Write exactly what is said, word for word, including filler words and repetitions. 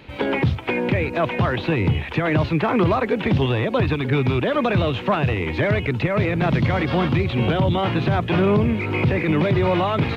K F R C. Terry Nelson talking to a lot of good people today. Everybody's in a good mood. Everybody loves Fridays. Eric and Terry heading out to Carty Point Beach in Belmont this afternoon, taking the radio along.